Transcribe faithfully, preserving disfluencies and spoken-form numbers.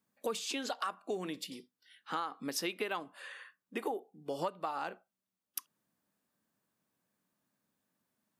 Questions आपको होने चाहिए। हाँ मैं सही कह रहा हूं। देखो बहुत बार